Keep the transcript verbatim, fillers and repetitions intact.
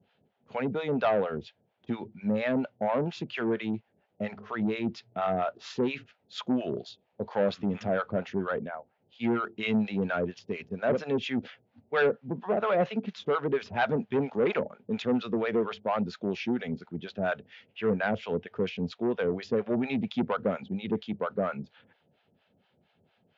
twenty billion dollars to man armed security and create uh, safe schools across the entire country right now, here in the United States. And that's an issue where, by the way, I think conservatives haven't been great on in terms of the way they respond to school shootings. Like we just had here in Nashville at the Christian school there. We say, well, we need to keep our guns. We need to keep our guns.